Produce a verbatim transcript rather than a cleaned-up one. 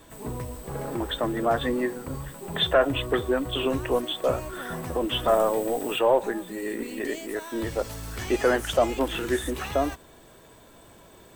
Uma questão de imagem e de estarmos presentes junto onde está, onde está os jovens e, e, e a comunidade. E também prestamos um serviço importante.